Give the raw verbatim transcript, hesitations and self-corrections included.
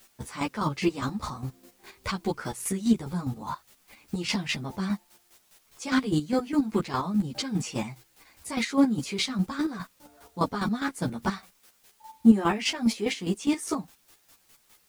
才告知杨鹏。他不可思议地问我：“你上什么班？家里又用不着你挣钱。再说你去上班了，我爸妈怎么办？女儿上学谁接送？”